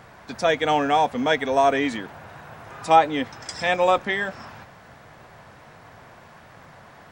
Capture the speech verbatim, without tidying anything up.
to take it on and off and make it a lot easier. Tighten your handle up here.